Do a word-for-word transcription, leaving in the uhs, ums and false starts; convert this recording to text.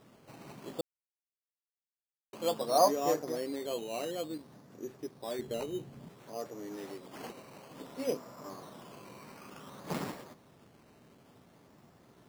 इतना बताओ आठ महीने का हुआ है अभी इसकी फाइट है अभी आठ महीने की।